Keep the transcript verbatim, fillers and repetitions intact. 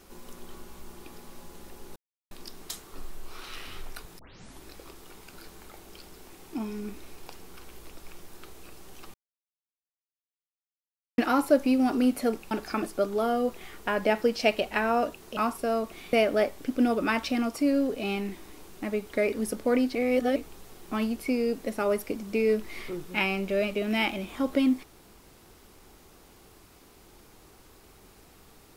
Um, and also, if you want me to on the comments below, I'll definitely check it out. And also, that let people know about my channel too, and that'd be great. We support each other on YouTube. That's always good to do. Mm-hmm. I enjoy doing that and helping.